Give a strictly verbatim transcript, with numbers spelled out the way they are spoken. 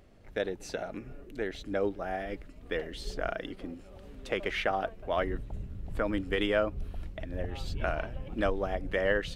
that it's um, there's no lag. There's uh, you can take a shot while you're filming video, and there's uh, no lag there.